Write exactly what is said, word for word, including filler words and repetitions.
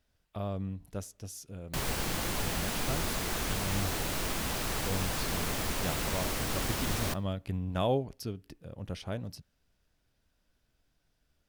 ähm, das, das ähm, matcht halt. Und äh, ja, aber ich glaube, wichtig ist noch einmal genau zu äh, unterscheiden und zu